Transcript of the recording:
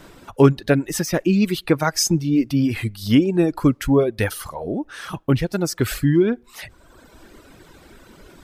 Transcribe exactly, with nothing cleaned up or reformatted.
Und dann ist es ja ewig gewachsen, die, die Hygienekultur der Frau. Und ich habe dann das Gefühl,